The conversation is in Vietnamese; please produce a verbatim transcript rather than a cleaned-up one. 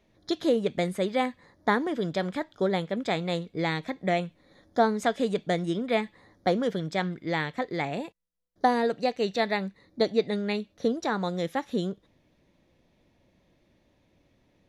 Trước khi dịch bệnh xảy ra, tám mươi phần trăm khách của làng cắm trại này là khách đoàn. Còn sau khi dịch bệnh diễn ra, bảy mươi phần trăm là khách lẻ. Bà Lục Gia Kỳ cho rằng đợt dịch lần này khiến cho mọi người phát hiện